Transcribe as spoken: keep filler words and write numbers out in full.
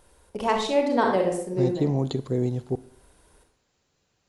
The cashier did not notice the Найти movement. мультик про Винни-Пуха.